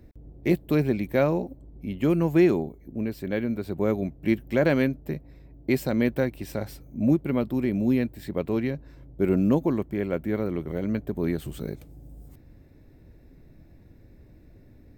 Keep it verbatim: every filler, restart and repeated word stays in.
Esto es delicado y yo no veo un escenario donde se pueda cumplir claramente esa meta quizás muy prematura y muy anticipatoria, pero no con los pies en la tierra de lo que realmente podía suceder.